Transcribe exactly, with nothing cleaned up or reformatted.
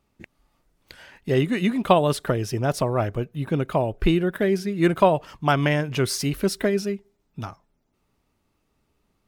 Yeah, you you can call us crazy, and that's all right. But you gonna call Peter crazy? You gonna call my man Josephus crazy? No.